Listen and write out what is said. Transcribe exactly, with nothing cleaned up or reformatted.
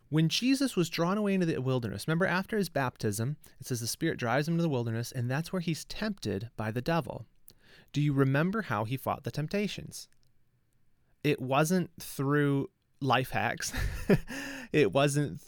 When Jesus was drawn away into the wilderness, remember after his baptism, it says the Spirit drives him to the wilderness, and that's where he's tempted by the devil. Do you remember how he fought the temptations? It wasn't through life hacks. It wasn't